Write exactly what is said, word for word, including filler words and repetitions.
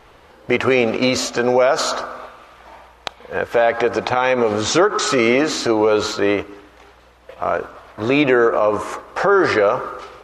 between East and West. In fact, at the time of Xerxes, who was the uh, leader of Persia,